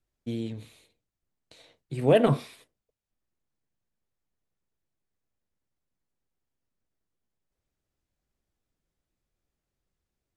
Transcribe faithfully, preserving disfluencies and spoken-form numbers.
Y, y bueno,